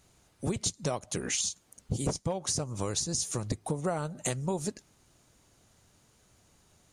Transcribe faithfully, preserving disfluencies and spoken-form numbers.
Witch doctors. He spoke some verses from the Quran and moved